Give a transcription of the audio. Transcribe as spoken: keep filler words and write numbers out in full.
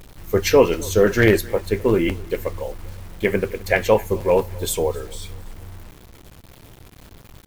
For children, surgery is particularly difficult, given the potential for growth disorders.